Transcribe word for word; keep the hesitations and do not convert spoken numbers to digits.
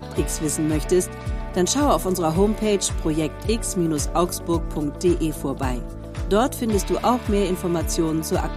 X wissen möchtest, dann schau auf unserer Homepage projekt x Bindestrich augsburg punkt de vorbei. Dort findest du auch mehr Informationen zur